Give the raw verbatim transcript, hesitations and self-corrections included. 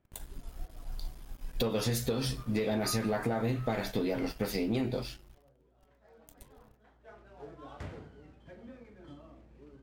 Todos estos llegan a ser la clave para estudiar los procedimientos.